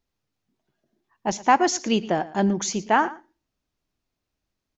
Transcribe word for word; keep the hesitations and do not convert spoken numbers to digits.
Estava escrita en occità.